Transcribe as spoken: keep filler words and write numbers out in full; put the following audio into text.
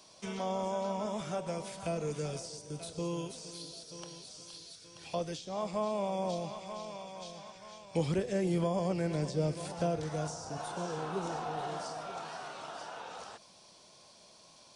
ما هدف در دست توست پادشاه ها، مهر ایوان نجف در دست توست.